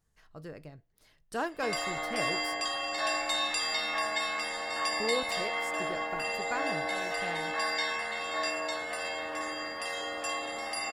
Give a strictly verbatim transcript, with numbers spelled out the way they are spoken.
I'll do it again. Don't go full tilt. Four tips to get back to balance. Okay.